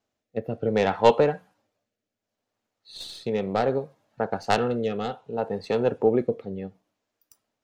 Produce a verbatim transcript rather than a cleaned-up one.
Estas primeras óperas, sin embargo, fracasaron en llamar la atención del público español.